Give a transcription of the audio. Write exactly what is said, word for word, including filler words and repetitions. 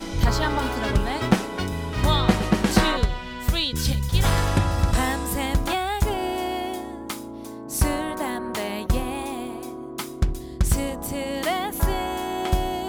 다시 한번 들어볼래? One, two, three, check it out. 밤샘 야근 술 담배에 스트레스